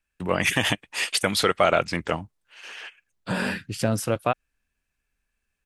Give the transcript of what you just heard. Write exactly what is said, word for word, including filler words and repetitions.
Bom, estamos preparados então. Estamos preparados.